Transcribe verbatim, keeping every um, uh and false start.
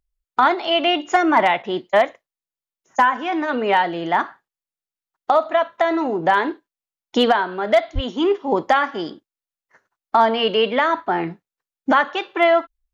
अनएडेडचा मराठीत अर्थ सहाय्य न मिळालेला, अप्राप्ताનું उदान किंवा मदत विहीन होत आहे. अनएडेडला आपण वाक्यात प्रयोग